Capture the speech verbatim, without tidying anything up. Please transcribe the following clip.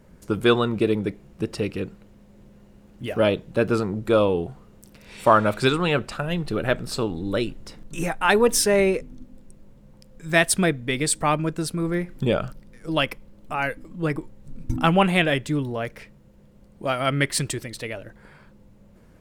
the villain getting the, the ticket. Yeah. Right? That doesn't go far enough because it doesn't really have time to. It happens so late. Yeah, I would say that's my biggest problem with this movie. Yeah. Like, I like on one hand, I do like... Well, I'm mixing two things together.